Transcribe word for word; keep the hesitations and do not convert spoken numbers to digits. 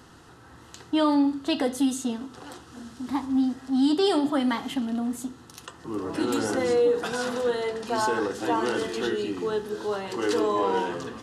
用这个句型，你看，你一定会买什么东西？ Could you say 无论它价值贵不贵，就